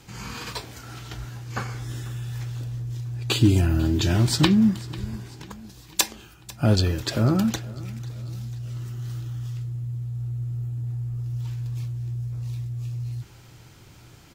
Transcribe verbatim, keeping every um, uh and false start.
Keon Johnson, Isaiah Todd,